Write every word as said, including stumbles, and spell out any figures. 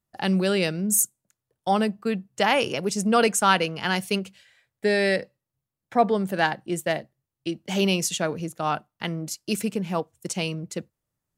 and Williams on a good day, which is not exciting. And I think the problem for that is that it, he needs to show what he's got. And if he can help the team to